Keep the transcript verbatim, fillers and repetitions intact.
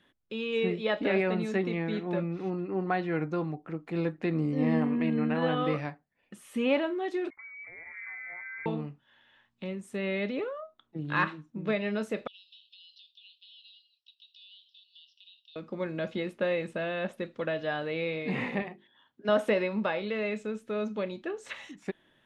y, y Sí, y atrás había un tenía un señor, tipito. un, un, un mayordomo, creo que lo tenía en Mm, una No, bandeja. si era un mayor, Mm, ¿en serio? sí, Ah, sí. bueno, no sé, como en una fiesta de esas de por allá de, no sé, de un baile de esos todos bonitos.